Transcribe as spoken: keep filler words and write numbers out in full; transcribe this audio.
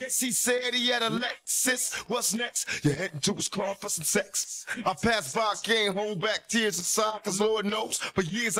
He said he had a Lexus. What's next? You're heading to his car for some sex. I passed by, came home back, tears inside, cause Lord knows for years